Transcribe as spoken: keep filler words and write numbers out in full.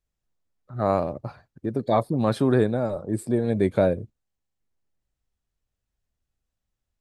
हाँ, ये तो काफी मशहूर है ना, इसलिए मैंने देखा है।